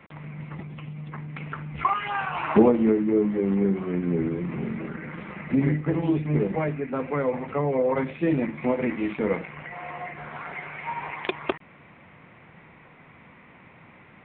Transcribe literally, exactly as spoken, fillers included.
Ой, ой, ой, ой, ой, ой, ой. Перекрученный спайки добавил бокового вращения. Смотрите еще раз.